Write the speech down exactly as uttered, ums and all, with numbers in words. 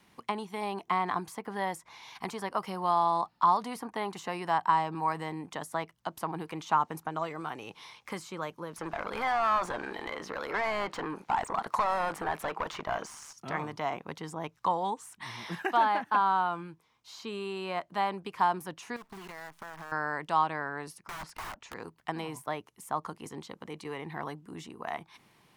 anything, and I'm sick of this. And she's like, okay, well, I'll do something to show you that I'm more than just like someone who can shop and spend all your money, because she like lives in Beverly Hills and is really rich and buys a lot of clothes, and that's like what she does during oh. the day, which is like goals. But um, she then becomes a troop leader for her daughter's Girl Scout troop, and they oh. like sell cookies and shit, but they do it in her like bougie way.